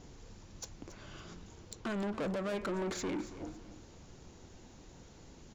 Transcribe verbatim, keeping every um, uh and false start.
А ну-ка, давай-ка мультфильм.